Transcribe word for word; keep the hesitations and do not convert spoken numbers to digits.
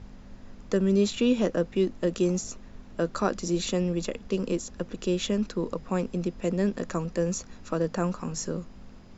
the ministry had appealed against A court decision rejecting its application to appoint independent accountants for the Town Council